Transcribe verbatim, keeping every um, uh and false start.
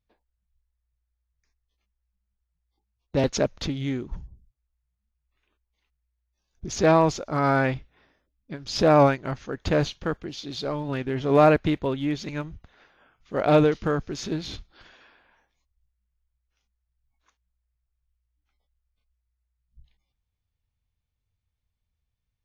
That's up to you. The cells I am selling are for test purposes only. There's a lot of people using them for other purposes.